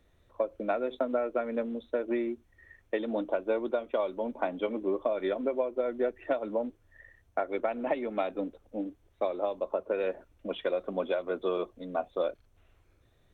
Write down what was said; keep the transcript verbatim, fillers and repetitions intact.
خاصی نداشتم در زمینه موسیقی. خیلی منتظر بودم که آلبوم پنجم گروه آریان به بازار بیاد که آلبوم تقریبا نیومد اون سالها به خاطر مشکلات مجوز و این مسائل.